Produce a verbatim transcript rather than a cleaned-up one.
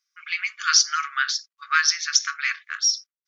Compliment de les normes o bases establertes.